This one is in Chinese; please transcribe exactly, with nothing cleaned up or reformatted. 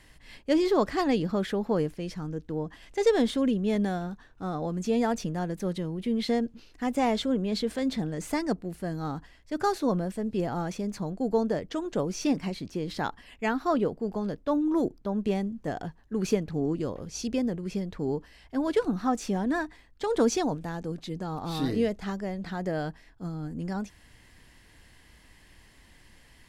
尤其是我看了以后收获也非常的多。在这本书里面呢，呃，我们今天邀请到的作者吴俊升，他在书里面是分成了三个部分啊，就告诉我们分别啊，先从故宫的中轴线开始介绍，然后有故宫的东路东边的路线图，有西边的路线图。哎，我就很好奇啊，那中轴线我们大家都知道啊，因为它跟它的呃，您刚刚